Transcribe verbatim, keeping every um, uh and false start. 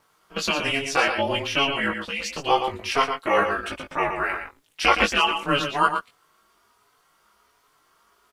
This is the Inside Bowling Show. We are pleased to welcome Chuck Gardner to the program. Chuck is known for his work